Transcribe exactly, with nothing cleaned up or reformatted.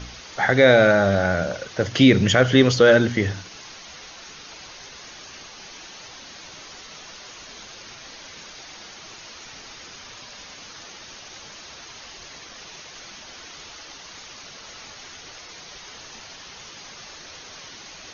حاجة تفكير، مش عارف ليه مستواي اقل فيها.